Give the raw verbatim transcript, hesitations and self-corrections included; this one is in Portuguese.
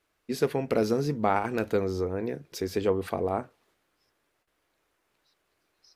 Isso fomos para Zanzibar, na Tanzânia. Não sei se você já ouviu falar.